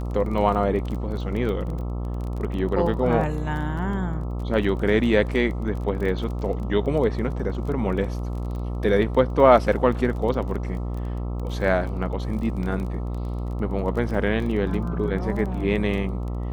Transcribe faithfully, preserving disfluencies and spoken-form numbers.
no van a haber equipos de sonido, ¿verdad? Porque yo creo Ojalá. que como... O sea, yo creería que después de eso, to, yo como vecino estaría súper molesto. Estaría dispuesto a hacer cualquier cosa porque, o sea, es una cosa indignante. Me pongo a pensar en el nivel de imprudencia que tienen,